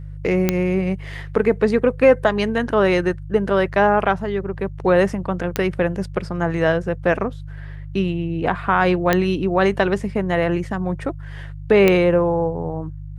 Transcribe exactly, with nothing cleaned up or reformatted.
eh, porque pues yo creo que también dentro de, de- dentro de cada raza yo creo que puedes encontrarte diferentes personalidades de perros y ajá, igual y igual y tal vez se generaliza mucho, pero